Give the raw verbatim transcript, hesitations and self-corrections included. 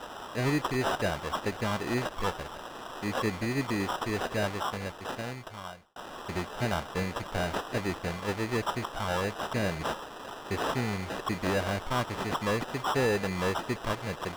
Edit to the status, the data is perfect. It is visible to the status and at the same time, it is cannot identify everything as it is required externally. This seems to be a hypothesis most absurd and most speculative.